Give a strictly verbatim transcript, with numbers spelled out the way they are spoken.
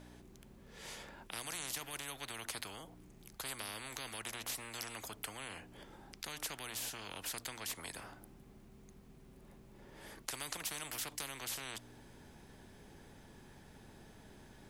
아무리 잊어버리려고 노력해도 그의 마음과 머리를 짓누르는 고통을 떨쳐버릴 수 없었던 것입니다. 그만큼 죄는 무섭다는 것을